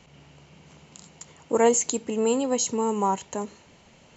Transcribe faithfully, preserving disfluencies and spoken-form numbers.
уральские пельмени восьмое марта